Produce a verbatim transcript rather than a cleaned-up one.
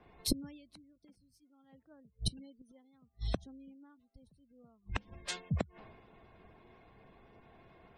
Tu noyais toujours tes soucis dans l'alcool, tu ne disais rien. J'en ai eu marre de t'acheter dehors.